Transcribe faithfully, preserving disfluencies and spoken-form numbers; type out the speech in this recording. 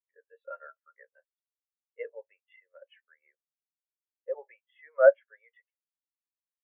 of this unearned forgiveness, it will be too much for you. It will be too much for you to